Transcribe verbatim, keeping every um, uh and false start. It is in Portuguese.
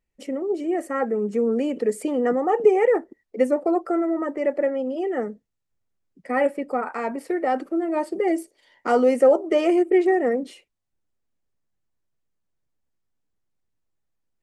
num dia, sabe? Um de um litro, assim, na mamadeira. Eles vão colocando a mamadeira pra menina. Cara, eu fico a- absurdado com um negócio desse. A Luísa odeia refrigerante.